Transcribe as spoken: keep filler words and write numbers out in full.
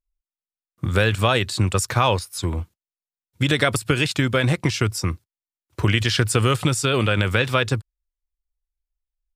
Weltweit nimmt das Chaos zu. Wieder gab es Berichte über einen Heckenschützen, politische Zerwürfnisse und eine weltweite